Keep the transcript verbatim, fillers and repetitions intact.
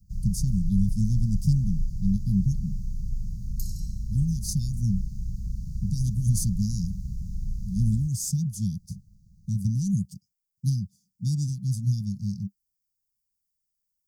considered. You know, if you live in the kingdom, in, in Britain, you're not sovereign by the grace of God. You know, you're a subject of the monarchy. Now, maybe that doesn't have a, a